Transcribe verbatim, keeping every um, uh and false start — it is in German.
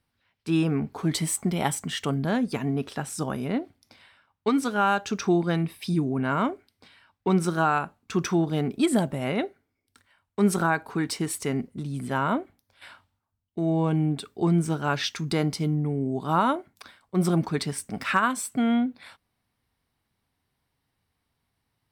dem Kultisten der ersten Stunde, Jan-Niklas Seul, unserer Tutorin Fiona, unserer Tutorin Isabel, unserer Kultistin Lisa und unserer Studentin Nora, unserem Kultisten Carsten,